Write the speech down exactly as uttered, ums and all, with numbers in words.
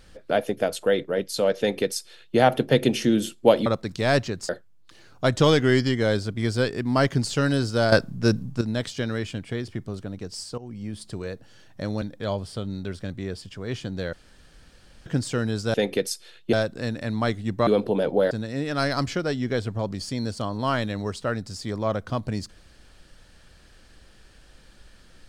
I think that's great, right? So I think it's, you have to pick and choose what you... up the gadgets. I totally agree with you guys, because it, my concern is that the, the next generation of tradespeople is going to get so used to it. And when all of a sudden there's going to be a situation there, the concern is that I think it's yeah, that, and, and Mike, you brought you implement where, and, and I, I'm sure that you guys have probably seen this online, and we're starting to see a lot of companies